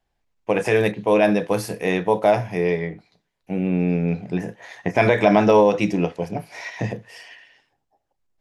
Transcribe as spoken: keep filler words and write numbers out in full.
por ser un equipo grande, pues eh, Boca eh, mm, les- están reclamando títulos, pues, ¿no?